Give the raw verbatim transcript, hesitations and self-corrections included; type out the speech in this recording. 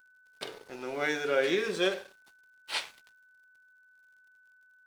And the way that I use it